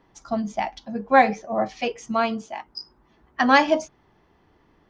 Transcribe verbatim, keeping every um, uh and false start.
concept of a growth or a fixed mindset. And I have